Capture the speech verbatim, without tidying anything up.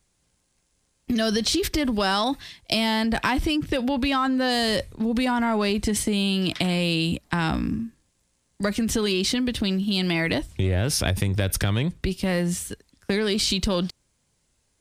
No, the Chief did well, and I think that we'll be on the we'll be on our way to seeing a um, reconciliation between he and Meredith. Yes, I think that's coming because clearly she told